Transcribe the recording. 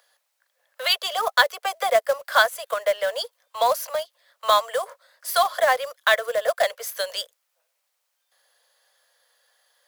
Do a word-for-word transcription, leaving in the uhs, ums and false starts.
వీటిలో అతిపెద్ద రకం ఖాసీ కొండల్లోని మౌస్మై, మామ్లూహ్, సోహ్రారిమ్ అడవులలో కనిపిస్తుంది.